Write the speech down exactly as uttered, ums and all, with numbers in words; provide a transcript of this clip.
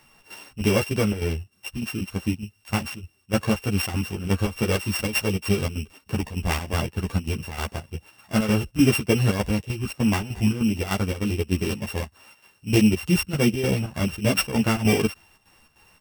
Men det er også det der med spildtid i trafikken, trængsel. Hvad koster det samfundet? Hvad koster det også i stressrelateret? Men kan du komme på arbejde? Kan du komme hjem fra arbejde? Og når der bygger sig den her op, og jeg kan ikke huske, hvor mange hundrede milliarder der, der ligger B V M'er for. Men med skiftende regeringer og en finanslov en gang om året,